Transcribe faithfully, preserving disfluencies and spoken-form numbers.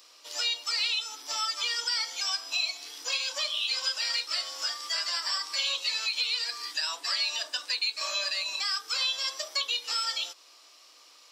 We bring for you and your kin. We wish you a Merry Christmas and a Happy New Year. Now bring us the figgy pudding. Now bring us the figgy pudding.